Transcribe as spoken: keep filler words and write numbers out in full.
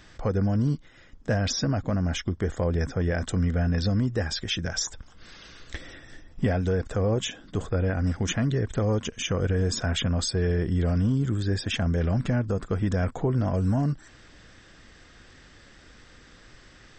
پادمانی در سه مکان مشکوک به فعالیت‌های اتمی و نظامی دست کشیده است. یلدا ابتهاج، دختر امیر هوشنگ ابتهاج، شاعر سرشناس ایرانی، روز سه‌شنبه اعلام کرد دادگاهی در کلن آلمان